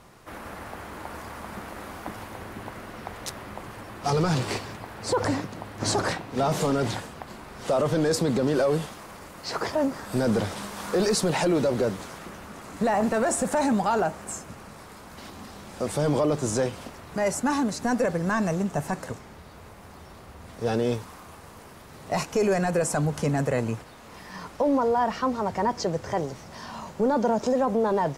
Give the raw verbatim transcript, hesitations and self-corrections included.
على مهلك. شكرا شكرا. العفو يا نادرة. تعرفي ان اسمك جميل قوي؟ شكرا. نادرة، ايه الاسم الحلو ده بجد؟ لا انت بس فاهم غلط. فاهم غلط ازاي؟ ما اسمها مش نادرة بالمعنى اللي انت فاكره. يعني ايه؟ احكي له يا نادرة سموكي نادرة ليه؟ ام الله يرحمها ما كانتش بتخلف، ونادرة لربنا ندر،